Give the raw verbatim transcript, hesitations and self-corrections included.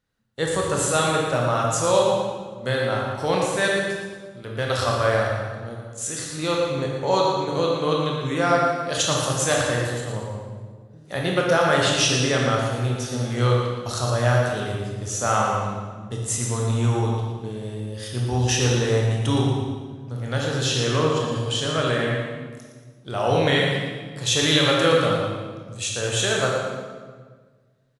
איפה אתה שם את המעצור בין הקונספט לבין החוויה? צריך להיות מאוד מאוד מאוד מדויק איך שאתה מפצח את היצור שלך במקום. אני בטעם האישי שלי, המאפיינים צריכים להיות בחוויה הכללית, בסאונד, בצבעוניות, בחיבור של ניתוב. מבינה שזה שאלות שאני חושב עליהן לעומק, קשה לי לבטא אותן. ושאתה יושב,